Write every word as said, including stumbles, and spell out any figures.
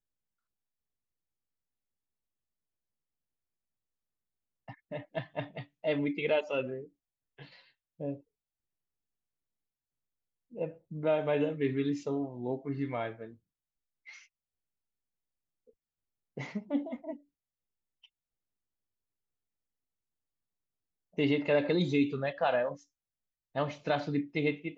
É muito engraçado. É, é, mas é mesmo, eles são loucos demais, velho. Tem gente que é daquele jeito, né, cara? É uns, é uns traços de. Tem gente que